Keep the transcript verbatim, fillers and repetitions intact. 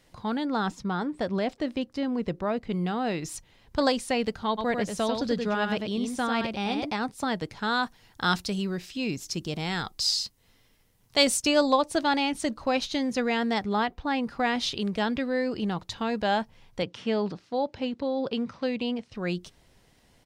Connon last month that left the victim with a broken nose. Police say the culprit, culprit assaulted, assaulted the driver, driver inside, inside and outside the car after he refused to get out. There's still lots of unanswered questions around that light plane crash in Gundaroo in October that killed four people, including three kids.